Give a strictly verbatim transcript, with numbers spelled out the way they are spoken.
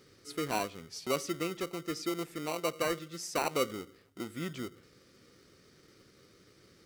ferragens. O acidente aconteceu no final da tarde de sábado. O vídeo